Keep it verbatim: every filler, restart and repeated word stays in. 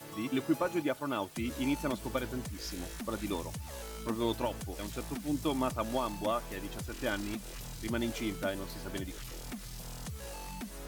l'equipaggio di Afronauti iniziano a scopare tantissimo fra di loro, proprio troppo. A un certo punto Mata Mwambwa, che ha diciassette anni, rimane incinta e non si sa bene di cosa.